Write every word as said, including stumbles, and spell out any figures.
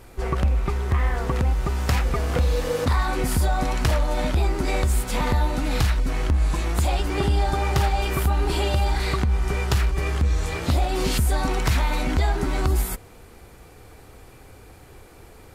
I'm so bored in this town. Take me away from here. Play some kind of new